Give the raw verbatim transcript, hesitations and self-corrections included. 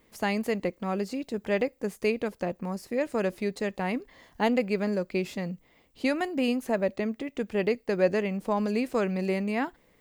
science and technology to predict the state of the atmosphere for a future time and a given location. Human beings have attempted to predict the weather informally for millennia.